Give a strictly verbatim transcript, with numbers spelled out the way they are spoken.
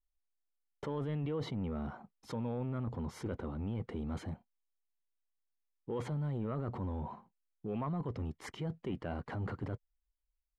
当然両親にはその女の子の姿は見えていません。幼い我が子のおままごとに付き合っていた感覚だった。